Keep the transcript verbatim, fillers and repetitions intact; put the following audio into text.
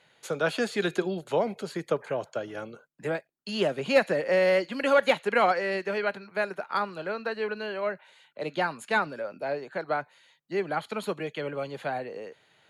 Sen där känns ju lite ovant att sitta och prata igen. Det var evigheter. Eh, jo, men det har varit jättebra. Eh, det har ju varit en väldigt annorlunda jul och nyår. Eller ganska annorlunda. Själva julafton och så brukar väl vara ungefär... Eh,